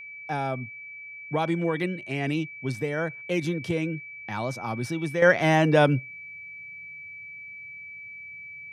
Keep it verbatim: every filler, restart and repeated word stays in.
um, Robbie Morgan, Annie, was there. Agent King, Alice, obviously, was there. And um,